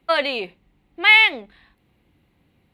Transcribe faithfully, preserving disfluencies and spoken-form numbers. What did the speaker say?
เออดิแม่ง